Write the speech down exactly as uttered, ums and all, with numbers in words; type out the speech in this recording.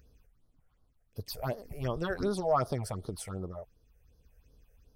It's, I, you know, there, there's a lot of things I'm concerned about.